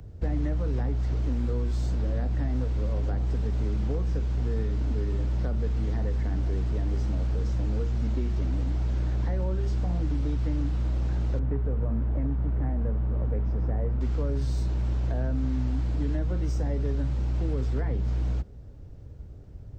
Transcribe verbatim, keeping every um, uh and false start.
I never liked in those that kind of, of activity. Both the, the, the club that we had at Tranquility and this Northwest thing was debating. You know? I always found debating a bit of an empty kind of, of exercise because um, you never decided who was right.